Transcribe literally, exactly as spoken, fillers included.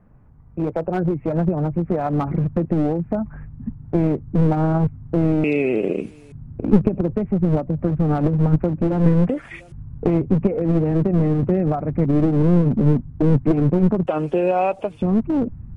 y esta transición hacia una sociedad más respetuosa, eh, más eh, y que protege sus datos personales más tranquilamente, eh, y que evidentemente va a requerir un, un, un tiempo importante de adaptación que